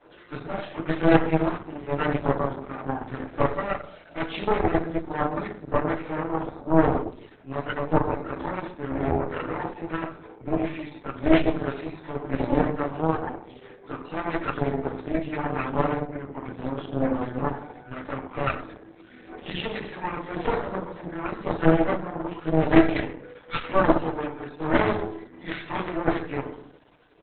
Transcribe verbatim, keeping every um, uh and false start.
Значит, потребление нефти никогда не показывает ремонт результата, отчего возник планы добавить все равно голод на договорном гражданстве нового гражданства, будущий сподвижник российского президента Морона, тот самый, который подсветил нормальную победоносную войну на Кавказе. В течение всего процесса мы посмотрелись на современном русском языке, что он собой представляет и что его ждет.